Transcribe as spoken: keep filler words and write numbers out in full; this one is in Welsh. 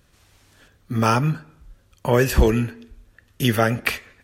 Mam oedd hwn, ifanc